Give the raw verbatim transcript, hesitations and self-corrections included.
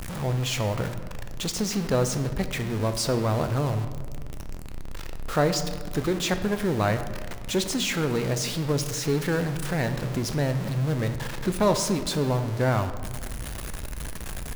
on his shoulder, just as he does in the picture you love so well at home. Christ, the good shepherd of your life, just as surely as he was the savior and friend of these men and women who fell asleep so long ago.